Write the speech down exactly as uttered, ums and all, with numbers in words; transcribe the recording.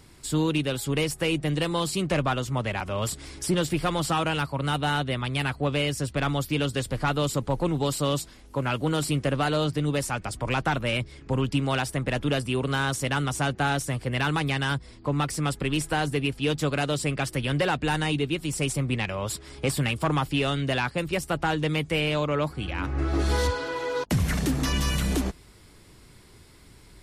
sur y del sureste y tendremos intervalos moderados. Si nos fijamos ahora en la jornada de mañana jueves, esperamos cielos despejados o poco nubosos, con algunos intervalos de nubes altas por la tarde. Por último, las temperaturas diurnas serán más altas en general mañana, con máximas previstas de dieciocho grados en Castellón de la Plana y de dieciséis en Vinaroz. Es una información de la Agencia Estatal de Meteorología.